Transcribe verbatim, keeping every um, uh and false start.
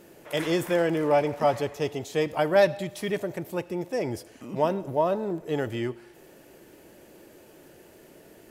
And is there a new writing project taking shape? I read two, two different conflicting things. One, one interview